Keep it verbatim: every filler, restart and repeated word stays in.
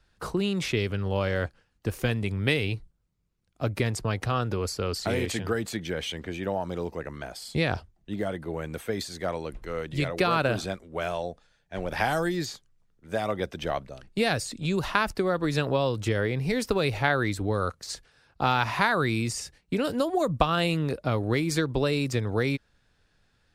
clean-shaven lawyer defending me against my condo association. I think it's a great suggestion because you don't want me to look like a mess. Yeah. You got to go in. The face has got to look good. You, you got to represent well. And with Harry's, that'll get the job done. Yes, you have to represent well, Jerry. And here's the way Harry's works. Uh, Harry's, you know, no more buying uh, razor blades and razor.